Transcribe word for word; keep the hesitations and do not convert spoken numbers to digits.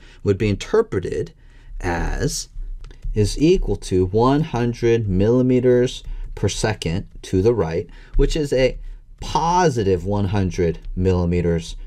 would be interpreted as is equal to one hundred millimeters per second to the right, which is a positive one hundred millimeters